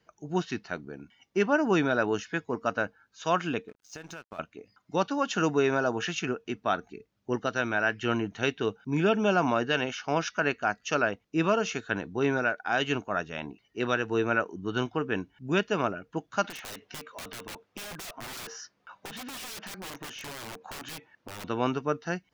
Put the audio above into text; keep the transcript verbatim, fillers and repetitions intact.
উপস্থিত থাকবেন। এবারও বইমেলা বসবে কলকাতার সল্টলেকের সেন্ট্রাল পার্কে। গত বছরও বইমেলা বসেছিল এই পার্কে। কলকাতার মেলার জন্য নির্ধারিত মিলন মেলা ময়দানে সংস্কারের কাজ চলায় এবারও সেখানে বইমেলার আয়োজন করা যায়নি। এবারে বইমেলার উদ্বোধন করবেন গুয়াতেমালার প্রখ্যাত সাহিত্যিক অধ্যাপক ইলডা অন্দ্রেস। অতিথি হিসেবে থাকবেন পশ্চিমবঙ্গের মুখ্যমন্ত্রী মমতা বন্দ্যোপাধ্যায়